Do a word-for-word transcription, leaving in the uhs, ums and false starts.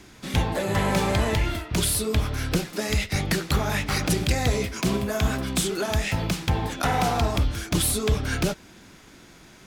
无数的悲，可快点给我拿出来。哦，无数的。